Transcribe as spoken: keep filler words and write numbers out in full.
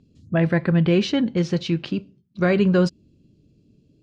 My recommendation is that you keep writing those